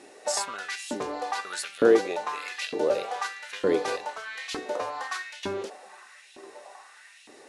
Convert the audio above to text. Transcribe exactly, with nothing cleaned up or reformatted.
Smooth. It was a very good day, boy. Very good.